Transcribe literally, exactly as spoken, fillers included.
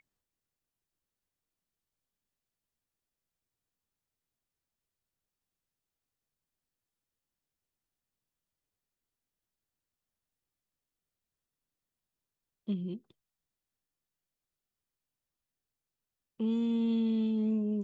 Ujú. Mm,